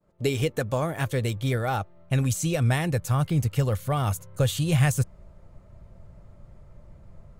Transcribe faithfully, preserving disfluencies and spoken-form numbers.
They hit the bar after they gear up, and we see Amanda talking to Killer Frost because she has a